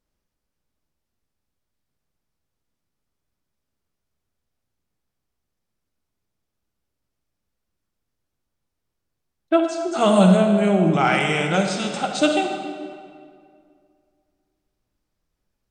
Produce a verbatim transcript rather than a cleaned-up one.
萧敬腾好像没有来耶，但是他萧敬